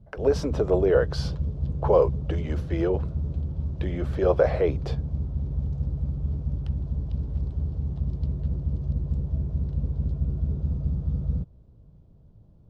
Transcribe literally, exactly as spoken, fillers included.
Listen to the lyrics. Quote, do you feel? Do you feel the hate?